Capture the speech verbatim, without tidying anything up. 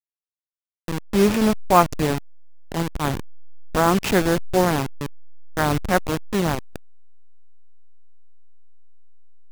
Infusion of potassium and iron. Brown sugar four ounces. Ground pepper two ounces.